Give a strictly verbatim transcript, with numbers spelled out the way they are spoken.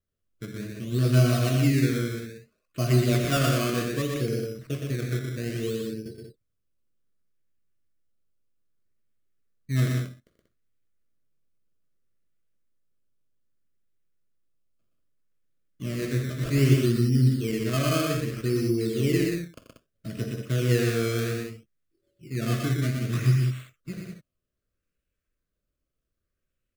On avait rallye euh, Paris-Dakar à l'époque, euh, ça c'est à peu près... Euh... Ouais. Il y avait compris les lignes qui est là, j'étais où elle est, donc à peu près, euh, il y a un peu de